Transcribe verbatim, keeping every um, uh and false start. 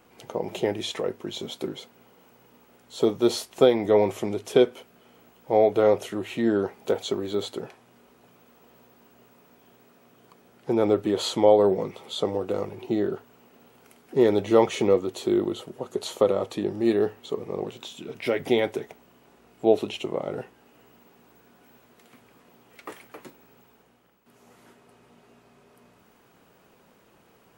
I call them candy stripe resistors. So this thing going from the tip all down through here, that's a resistor. And then there'd be a smaller one somewhere down in here. And the junction of the two is what gets fed out to your meter. So in other words, it's a gigantic voltage divider.